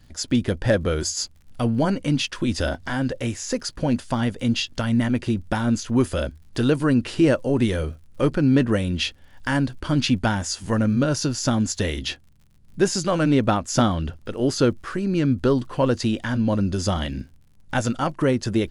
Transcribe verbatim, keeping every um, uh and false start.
Speaker pair boasts a one inch tweeter and a six point five inch dynamically balanced woofer, delivering clear audio, open mid-range, and punchy bass for an immersive soundstage. This is not only about sound, but also premium build quality and modern design. As an upgrade to the